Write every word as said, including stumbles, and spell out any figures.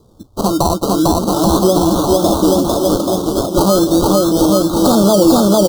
看吧看吧看吧，然后然后然后然后然后那个那个。